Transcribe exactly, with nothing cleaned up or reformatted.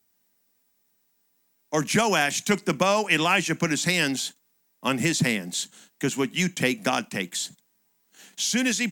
Or Joash took the bow, Elijah put his hands on his hands. Because what you take, God takes. As soon as he